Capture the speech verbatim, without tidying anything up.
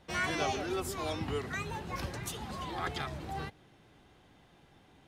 Villa, villa, swan bird.